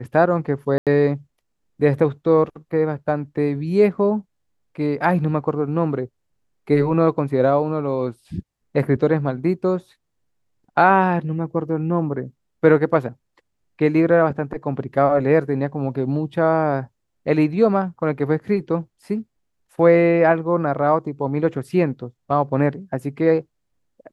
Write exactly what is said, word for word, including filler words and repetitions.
prestaron, que fue de este autor que es bastante viejo, que, ay, no me acuerdo el nombre, que uno lo consideraba uno de los escritores malditos. Ah, no me acuerdo el nombre. Pero ¿qué pasa? Que el libro era bastante complicado de leer, tenía como que mucha... El idioma con el que fue escrito, ¿sí? Fue algo narrado tipo mil ochocientos, vamos a poner. Así que